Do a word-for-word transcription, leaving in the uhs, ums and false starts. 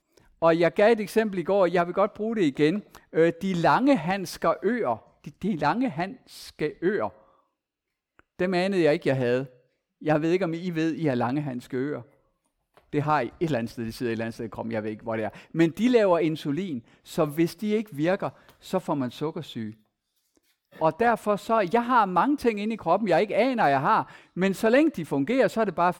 Og jeg gav et eksempel i går, og jeg vil godt bruge det igen. Øh, de langehandsker øer, de, de langehandske øer, dem anede jeg ikke, jeg havde. Jeg ved ikke, om I ved, I har langehandske øer. Det har I et eller andet sted, det sidder et eller andet sted i kroppen, jeg ved ikke, hvor det er. Men de laver insulin, så hvis de ikke virker, så får man sukkersyge. Og derfor så, jeg har mange ting inde i kroppen, jeg ikke aner, jeg har, men så længe de fungerer, så er det bare